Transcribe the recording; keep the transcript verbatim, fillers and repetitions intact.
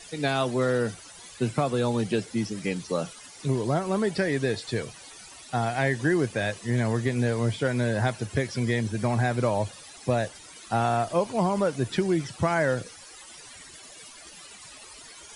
now we're there's probably only just decent games left. Ooh, let, let me tell you this too. Uh, I agree with that. You know, we're getting to, we're starting to have to pick some games that don't have it all. But uh, Oklahoma, the two weeks prior,